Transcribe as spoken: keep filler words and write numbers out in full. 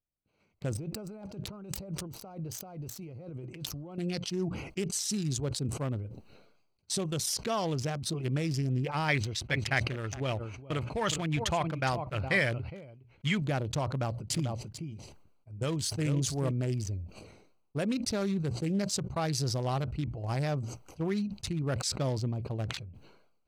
Because it doesn't have to turn its head from side to side to see ahead of it. It's running at you. It sees what's in front of it. So the skull is absolutely amazing, and the eyes are spectacular as well. But of course, when you talk about the head, you've got to talk about the teeth. And those things were amazing. Let me tell you the thing that surprises a lot of people. I have three T-Rex skulls in my collection.